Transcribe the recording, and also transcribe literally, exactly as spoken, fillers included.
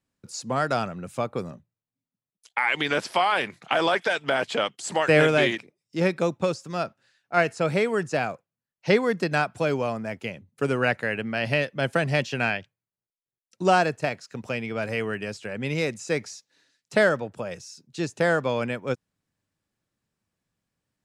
It's smart on him to fuck with him. I mean, that's fine. I like that matchup. Smart. They were like, beat. yeah, go post them up. All right, so Hayward's out. Hayward did not play well in that game, for the record. And my my friend Hench and I, a lot of texts complaining about Hayward yesterday. I mean, he had six terrible plays, just terrible, and it was